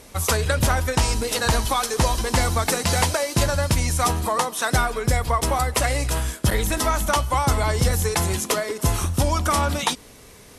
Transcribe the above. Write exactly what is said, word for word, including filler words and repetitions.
Straight them try to lead me in and them folly, but me never take them bait. In them piece of corruption I will never partake. Praising Rastafari, yes it is great. Fool call me